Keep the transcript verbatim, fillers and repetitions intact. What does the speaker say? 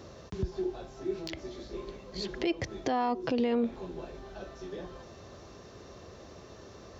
спектакли